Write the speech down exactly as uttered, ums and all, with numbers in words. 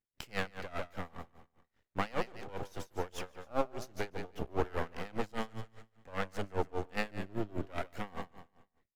camp dot com. My other books, of course, are always available to order on Amazon, Barnes and Noble, and Lulu dot com.